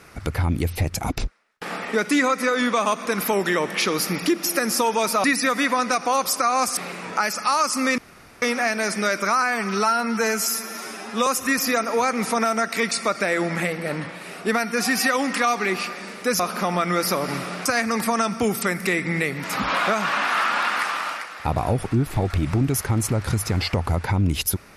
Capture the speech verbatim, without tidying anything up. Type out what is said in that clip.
Er bekam ihr Fett ab. Ja, die hat ja überhaupt den Vogel abgeschossen. Gibt's denn sowas? Das ist ja wie wenn der Papst aus, als Außenministerin eines neutralen Landes lässt die sich einen Orden von einer Kriegspartei umhängen. Ich meine, das ist ja unglaublich. Das kann man nur sagen. Zeichnung von einem Puff entgegennimmt. Ja. Aber auch ÖVP-Bundeskanzler Christian Stocker kam nicht zu